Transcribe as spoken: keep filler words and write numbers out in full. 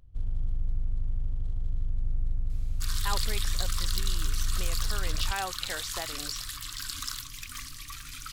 Outbreaks of disease may occur in childcare settings.